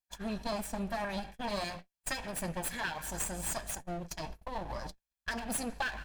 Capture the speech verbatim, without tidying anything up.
we gave some very clear statements in this House as to the steps that we would take forward. And it was in fact